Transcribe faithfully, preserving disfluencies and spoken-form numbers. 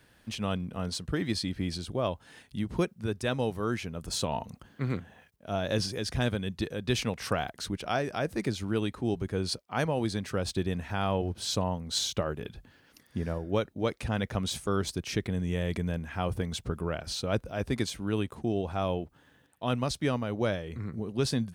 on on some previous E Ps as well, you put the demo version of the song mm-hmm. uh, as as kind of an ad- additional tracks, which I, I think is really cool because I'm always interested in how songs started. You know, what what kind of comes first, the chicken and the egg, and then how things progress. So I I think it's really cool how on Must Be On My Way, mm-hmm. listening